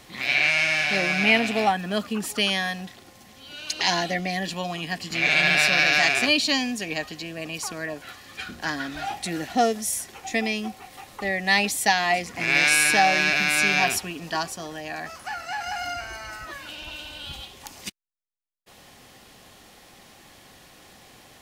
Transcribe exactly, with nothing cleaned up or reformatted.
They're manageable on the milking stand. Uh, they're manageable when you have to do any sort of vaccinations or you have to do any sort of, um, do the hooves trimming. They're a nice size, and they're so, you can see how sweet and docile they are.